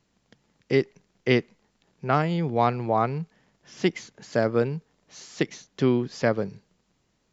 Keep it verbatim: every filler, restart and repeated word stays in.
eight eight nine one one six seven six two seven